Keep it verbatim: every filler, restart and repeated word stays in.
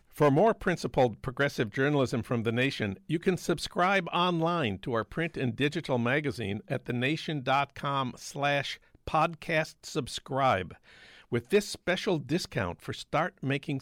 For more principled progressive journalism from The Nation, you can subscribe online to our print and digital magazine at thenation.com slash podcast subscribe with this special discount for Start Making